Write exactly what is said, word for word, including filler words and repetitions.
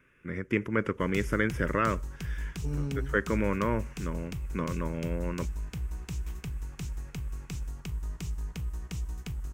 En ese tiempo me tocó a mí estar encerrado. Entonces mm. fue como, no, no, no, no, no.